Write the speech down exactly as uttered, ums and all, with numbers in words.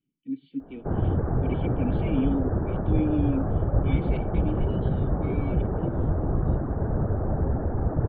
en ese sentido. Por ejemplo, no sé, yo estoy a veces escribiendo eh,